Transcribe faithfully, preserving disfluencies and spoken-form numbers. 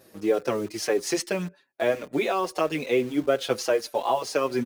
the authority site system, and we are starting a new batch of sites for ourselves in